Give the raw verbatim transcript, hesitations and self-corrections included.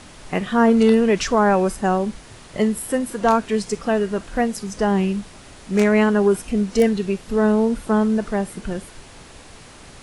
At high noon a trial was held, and since the doctors declared that the prince was dying, Mariana was condemned to be thrown from the precipice.